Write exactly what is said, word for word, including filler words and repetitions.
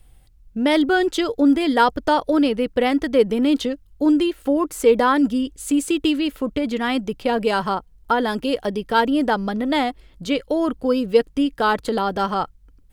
Melbourne च उं'दे लापता होने दे परैंत्त दे दिनें च उं'दी फोर्ड सेडान गी सीसीटीवी फुटेज राहें दिक्खेआ गेआ हा, हालां के अधिकारियें दा मन्नना ऐ जे होर कोई व्यक्ति कार चला दा हा।